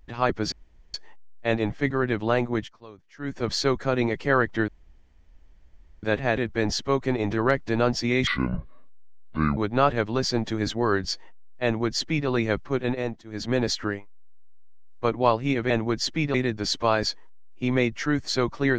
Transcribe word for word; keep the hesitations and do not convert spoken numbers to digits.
high possess, and in figurative language clothed truth of so cutting a character that had it been spoken in direct denunciation, they would not have listened to his words, and would speedily have put an end to his ministry. But while he of and would speedily aid the spies, he made truth so clear